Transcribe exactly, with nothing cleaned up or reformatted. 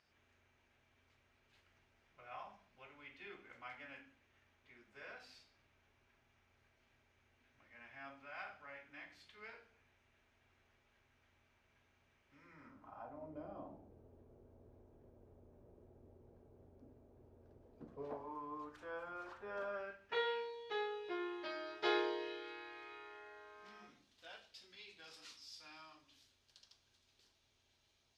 Well, what do we do? Am I going to do this? Am I going to have that right next to it? Hmm, I don't know. Oh, da, da, da. Hmm, that to me doesn't sound